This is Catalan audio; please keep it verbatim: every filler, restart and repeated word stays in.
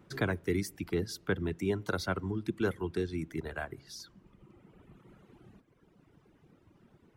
Les característiques permetien traçar múltiples rutes i itineraris.